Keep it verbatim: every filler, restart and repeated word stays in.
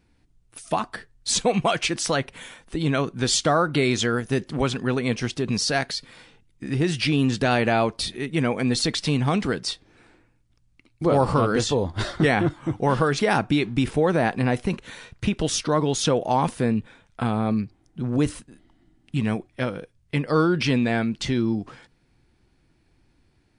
fuck so much. It's like, the, you know, the stargazer that wasn't really interested in sex, his genes died out, you know, in the sixteen hundreds. Well, or hers. yeah. Or hers. Yeah. Be, before that. And I think people struggle so often um, with, you know, uh, an urge in them to